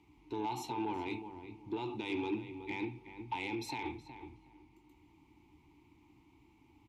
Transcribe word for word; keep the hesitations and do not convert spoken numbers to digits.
The Last Samurai, Blood Diamond, and I Am Sam.